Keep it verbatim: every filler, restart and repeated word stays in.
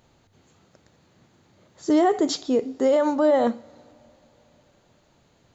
святочки дмб